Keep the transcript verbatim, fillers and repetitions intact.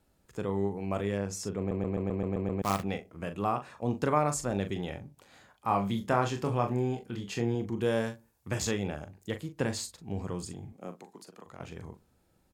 kterou Marie s Dominikem pár dny vedla. On trvá na své nevině a vítá, že to hlavní líčení bude veřejné. Jaký trest mu hrozí, pokud se prokáže jeho